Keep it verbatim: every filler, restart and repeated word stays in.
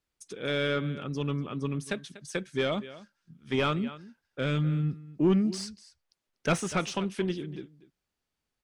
ähm, an so einem, an so einem Set, Set wär, wären. Ähm, und das ist halt schon, finde ich,